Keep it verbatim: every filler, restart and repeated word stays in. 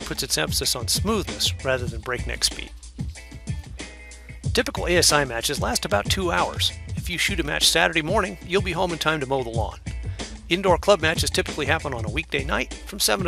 puts its emphasis on smoothness rather than breakneck speed. Typical A S I matches last about two hours. If you shoot a match Saturday morning, you'll be home in time to mow the lawn. Indoor club matches typically happen on a weekday night from seven